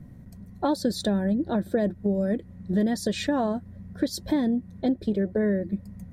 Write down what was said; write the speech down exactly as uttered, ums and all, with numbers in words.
Also starring are Fred Ward, Vanessa Shaw, Chris Penn, and Peter Berg.